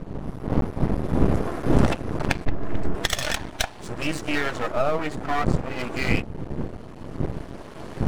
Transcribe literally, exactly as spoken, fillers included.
So these gears are always constantly engaged.